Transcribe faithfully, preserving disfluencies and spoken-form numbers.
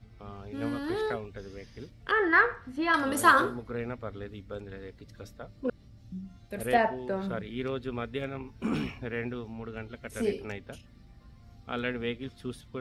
Innova Crysta ఉంటుంది vehicle. అన్న zia mami sa ముగ్గురైనా పర్లేదు, ఇబ్బంది లేదు, ఎక్కించుకొస్తా. రేపు సారీ ఈ రోజు మధ్యాహ్నం రెండు మూడు గంటల కట్ట రిటర్న్ అవుతా. ఆల్రెడీ వెహికల్స్ చూసి